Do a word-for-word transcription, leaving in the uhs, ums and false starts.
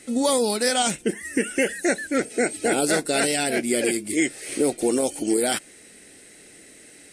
guorera azo kare ari ria ringi no kuona kumwira